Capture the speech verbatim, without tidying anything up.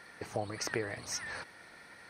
form experience.